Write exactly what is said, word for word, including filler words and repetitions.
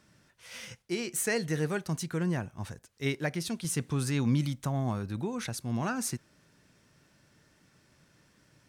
et celle des révoltes anticoloniales, en fait. Et la question qui s'est posée aux militants de gauche à ce moment-là, c'est